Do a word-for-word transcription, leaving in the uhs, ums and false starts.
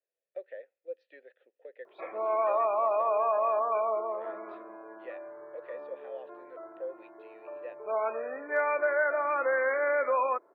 Okay, let's do the quick exercise. Right. Yeah. Okay, so how often per week do you eat at?